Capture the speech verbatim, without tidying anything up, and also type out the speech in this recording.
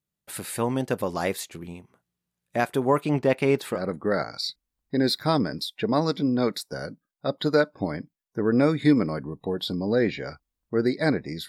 fulfillment of a life's dream. After working decades for out of grass, in his comments, Jamaluddin notes that, up to that point, there were no humanoid reports in Malaysia where the entities